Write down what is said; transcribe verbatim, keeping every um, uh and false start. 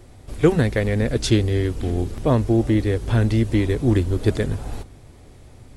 လုံနိုင်ကိုင်းနေတဲ့အခြေအနေကိုပံ့ပိုးပေးတဲ့ဖန်တီးပေးတဲ့ဥပဒေမျိုးဖြစ်တဲ့